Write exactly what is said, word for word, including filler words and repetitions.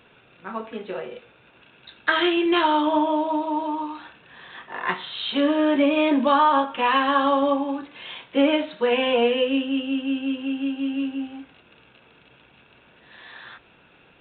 I hope you enjoy it. I know I shouldn't walk out this way.